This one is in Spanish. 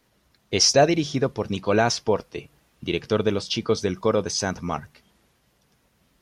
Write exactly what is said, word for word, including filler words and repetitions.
Está dirigido por Nicolás Porte, director de los chicos del coro de Saint-Marc.